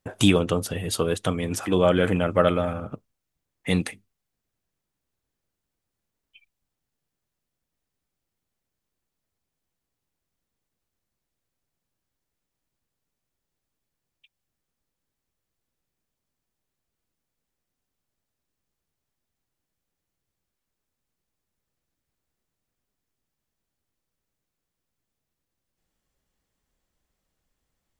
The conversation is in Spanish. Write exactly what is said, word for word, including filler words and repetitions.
activo, entonces eso es también saludable al final para la gente.